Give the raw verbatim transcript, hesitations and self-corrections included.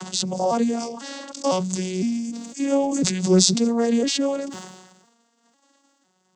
some audio of the, you know, if you've listened to the radio show,